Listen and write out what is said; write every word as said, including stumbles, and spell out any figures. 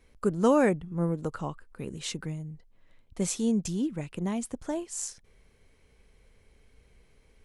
"Good Lord," murmured Lecoq, greatly chagrined. "Does he indeed recognize the place?"